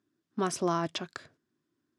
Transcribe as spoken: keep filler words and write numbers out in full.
Masláčak.